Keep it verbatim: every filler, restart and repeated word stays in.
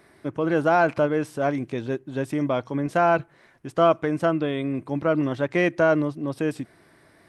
me podrías dar, tal vez a alguien que re- recién va a comenzar. Estaba pensando en comprarme una raqueta, no, no sé si